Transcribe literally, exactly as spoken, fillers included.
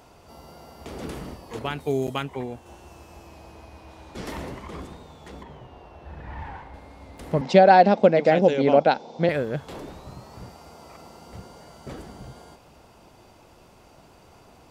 บ้านปูบ้านปูผมเชื่อได้ถ้าคนในแก๊งผมมีรถอะไม่เออ